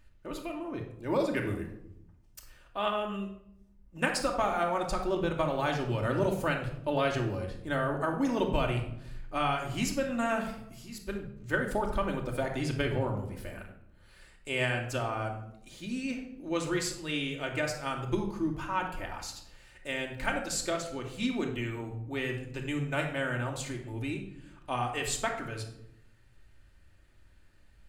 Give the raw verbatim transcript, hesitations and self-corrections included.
It was a fun movie. It was a good movie. Um, next up, I, I want to talk a little bit about Elijah Wood, our little friend Elijah Wood. You know, our, our wee little buddy. Uh, he's been uh, he's been very forthcoming with the fact that he's a big horror movie fan, and uh, he was recently a guest on the Boo Crew podcast and kind of discussed what he would do with the new Nightmare on Elm Street movie uh, if Spectrevism.